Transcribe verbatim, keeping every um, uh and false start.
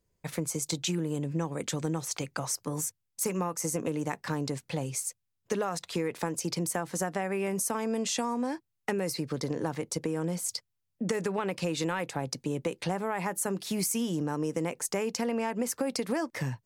references to Julian of Norwich or the Gnostic Gospels. Saint Mark's isn't really that kind of place. The last curate fancied himself as our very own Simon Sharma, and most people didn't love it, to be honest. Though the one occasion I tried to be a bit clever, I had some Q C email me the next day telling me I'd misquoted Rilke.